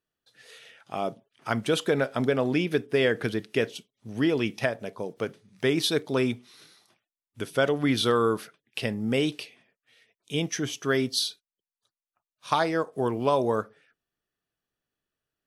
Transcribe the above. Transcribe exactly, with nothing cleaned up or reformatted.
Uh, I'm just going to I'm going to leave it there because it gets really technical. But basically, the Federal Reserve can make interest rates higher or lower